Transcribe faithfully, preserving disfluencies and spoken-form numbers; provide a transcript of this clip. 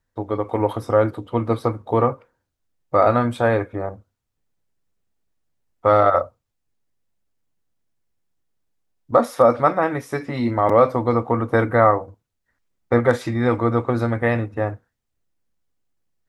وكده كله خسر عيلته كل ده بسبب الكورة. فأنا مش عارف يعني. فبس فأتمنى إن السيتي مع الوقت وكده كله ترجع، وترجع الشديدة وكده كله زي ما كانت يعني.